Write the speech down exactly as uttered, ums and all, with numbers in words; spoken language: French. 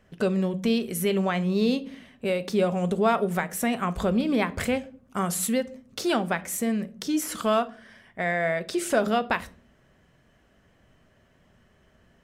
communautés éloignées euh, qui auront droit au vaccin en premier, mais après, ensuite, qui on vaccine? Qui sera, euh, qui fera partie